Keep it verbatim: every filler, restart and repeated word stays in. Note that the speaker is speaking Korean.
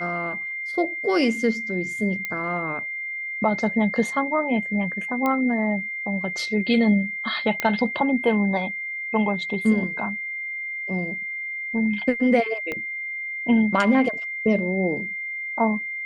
속고 있을 수도 있으니까. 맞아. 그냥 그 상황에, 그냥 그 상황을 뭔가 즐기는, 아, 약간 도파민 때문에 그런 걸 수도 음, 있으니까. 어. 음, 근데 음, 만약에 반대로 어.